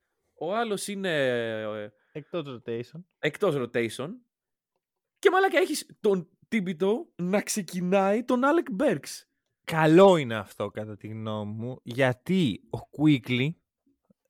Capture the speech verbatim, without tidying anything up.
Ο άλλος είναι... Εκτός rotation. Εκτός rotation. Και μαλάκα έχεις τον Thibodeau να ξεκινάει τον Alec Burks. Καλό είναι αυτό κατά τη γνώμη μου, γιατί ο Quickley